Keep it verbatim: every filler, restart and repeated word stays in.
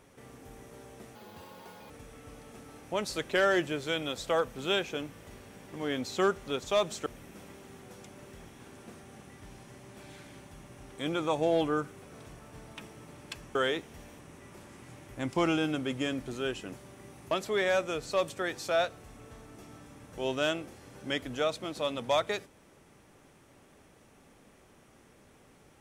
Once the carriage is in the start position, we insert the substrate into the holder and put it in the begin position. Once we have the substrate set, we'll then make adjustments on the bucket.